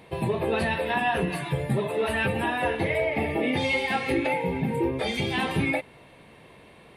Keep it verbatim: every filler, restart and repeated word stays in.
Waktu anak-anak, waktu anak-anak, ini api, ini api.